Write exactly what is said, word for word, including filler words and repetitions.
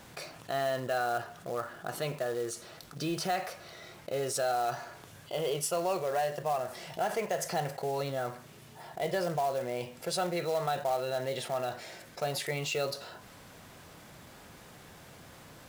and uh, or I think that is D-Tech is uh, it's the logo right at the bottom, and I think that's kind of cool. You know, it doesn't bother me. For some people, it might bother them. They just want to plain screen shields.